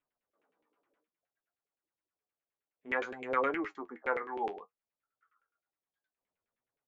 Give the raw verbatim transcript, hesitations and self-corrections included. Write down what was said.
Я же не говорю, что ты корова.